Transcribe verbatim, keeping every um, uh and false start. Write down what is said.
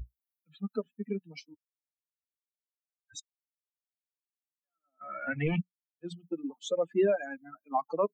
بفكر في فكرة مشروع، بس يعني ايه نسبة الخسارة فيها؟ يعني العقارات